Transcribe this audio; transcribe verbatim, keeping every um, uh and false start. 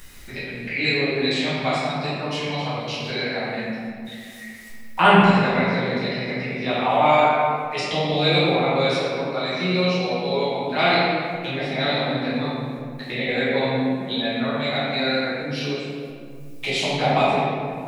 Eh, rilevo riflessioni bastante próximas a lo que sucede realmente. Antes de aparecer la inteligencia artificial. Ahora estos modelos van a poder ser fortalecidos o todo lo contrario. Investigar también un tema que tiene que ver con la enorme cantidad de recursos que son capaces